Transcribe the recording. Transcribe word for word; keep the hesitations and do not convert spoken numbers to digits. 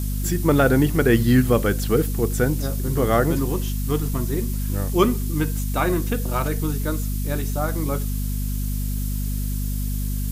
Sieht man leider nicht mehr, der Yield war bei zwölf Prozent. Ja, wenn, überragend. Wenn du rutscht, wird es man sehen. Ja. Und mit deinem Tipp, Radek, muss ich ganz ehrlich sagen, läuft